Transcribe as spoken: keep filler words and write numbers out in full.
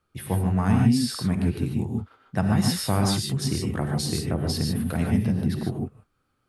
de forma mais, como é que eu digo, da mais fácil possível para você, para você não ficar inventando desculpa.